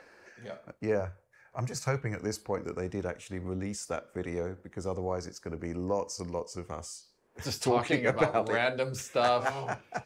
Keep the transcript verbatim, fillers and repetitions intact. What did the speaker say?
Yeah. Yeah. I'm just hoping at this point that they did actually release that video, because otherwise it's going to be lots and lots of us just talking, talking about, about random stuff.